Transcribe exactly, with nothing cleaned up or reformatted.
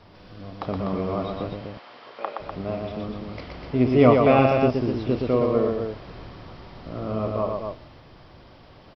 Tell me we lost it. Maximum. You can see how fast this is, just over uh, about